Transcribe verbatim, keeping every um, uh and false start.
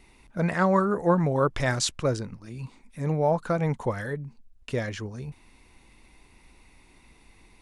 An hour or more passed pleasantly, and Walcott inquired, casually,